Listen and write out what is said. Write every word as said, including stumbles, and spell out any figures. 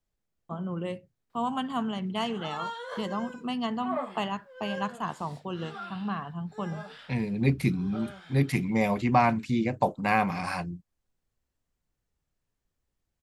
อ๋อหนูเลยเพราะว่ามันทำอะไรไม่ได้อยู่แล้วเดี๋ยวต้องไม่งั้นต้องไปรักไปรักษาสองคนเลยทั้งหมาทั้งคนเออนึกถึงนึกถึงแมวที่บ้านพี่ก็ตบหน้าหมาหัน